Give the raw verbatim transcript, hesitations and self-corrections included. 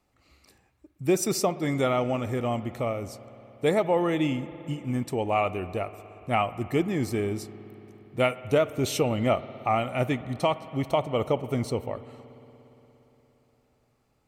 This is something that I want to hit on because they have already eaten into a lot of their depth. Now, the good news is that depth is showing up. I, I think you talked, we've talked about a couple things so far.